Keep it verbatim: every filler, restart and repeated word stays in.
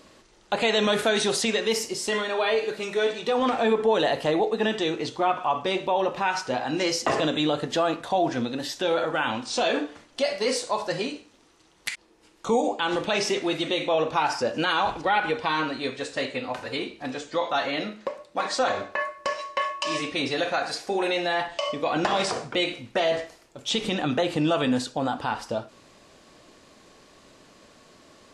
Okay then mofos, you'll see that this is simmering away, looking good. You don't want to overboil it, okay? What we're going to do is grab our big bowl of pasta, and this is going to be like a giant cauldron. We're going to stir it around. So, get this off the heat. Cool, and replace it with your big bowl of pasta. Now, grab your pan that you've just taken off the heat and just drop that in, like so. Easy peasy. Look at that, just falling in there. You've got a nice big bed of chicken and bacon lovingness on that pasta.